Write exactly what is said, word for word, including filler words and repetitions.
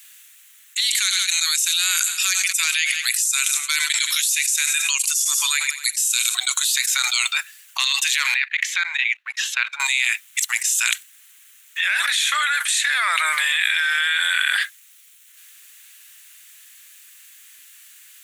İlk hakkında mesela hangi tarihe gitmek isterdim? Ben bin dokuz yüz seksenlerin ortasına falan gitmek isterdim. bin dokuz yüz seksen dörde. Anlatacağım niye. Peki sen neye gitmek isterdin? Niye gitmek isterdin? Yani şöyle bir şey var hani... Ee...